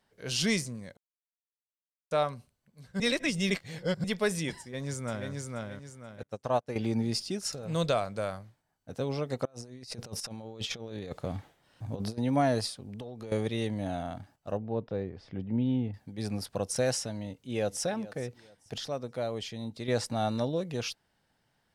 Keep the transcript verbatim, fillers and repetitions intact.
жизнь там не депозит, я не знаю, я не знаю, я не знаю. Это трата или инвестиция? Ну да, да. Это уже как раз зависит от самого человека. Вот занимаясь долгое время работой с людьми, бизнес-процессами и оценкой, пришла такая очень интересная аналогия, что